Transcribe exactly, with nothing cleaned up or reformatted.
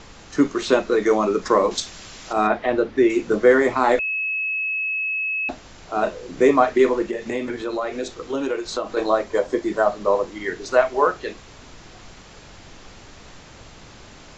two percent that go into the probes, uh, and that the, the very high, uh, they might be able to get name, image, and likeness, but limited at something like uh, fifty thousand dollars a year. Does that work? And